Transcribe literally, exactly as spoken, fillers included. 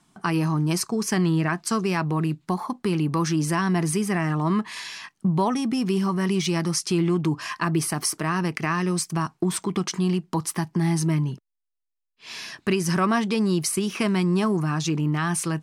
a jeho neskúsení radcovia boli pochopili Boží zámer s Izraelom, boli by vyhoveli žiadosti ľudu, aby sa v správe kráľovstva uskutočnili podstatné zmeny. Pri zhromaždení v Sýcheme neuvážili následky